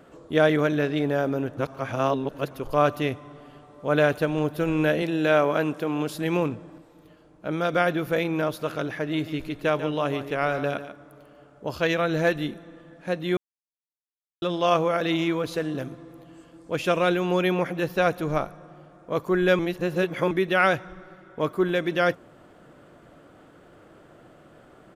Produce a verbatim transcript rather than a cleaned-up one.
يا أيها الذين آمنوا اتقوا حق تقاته ولا تموتن إلا وأنتم مسلمون. أما بعد، فإن أصدق الحديث كتاب الله تعالى، وخير الهدي هدي صلى الله عليه وسلم، وشر الأمور محدثاتها، وكل محدثة بدعة، وكل بدعة